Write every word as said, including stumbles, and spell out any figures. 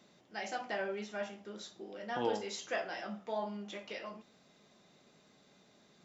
like some terrorist rush into school and then afterwards they strap like a bomb jacket on